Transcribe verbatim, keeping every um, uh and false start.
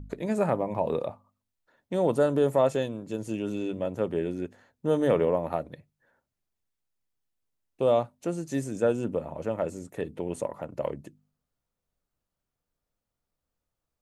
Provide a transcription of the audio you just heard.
应该是还蛮好的啊。因为我在那边发现一件事，就是蛮特别，就是那边没有流浪汉呢。对啊，就是即使在日本，好像还是可以多少看到一点。